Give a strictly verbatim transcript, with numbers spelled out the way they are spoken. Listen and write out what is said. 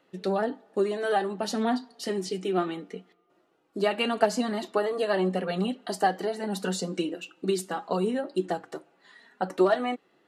virtual, pudiendo dar un paso más sensitivamente, ya que en ocasiones pueden llegar a intervenir hasta tres de nuestros sentidos: vista, oído y tacto. Actualmente